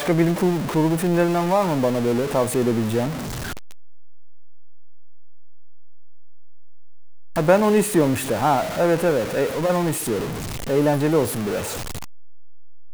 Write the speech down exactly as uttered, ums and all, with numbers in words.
Başka bilim kurgu filmlerinden var mı bana böyle tavsiye edebileceğin? Ha, ben onu istiyorum işte. Ha, evet evet. E, ben onu istiyorum. Eğlenceli olsun biraz.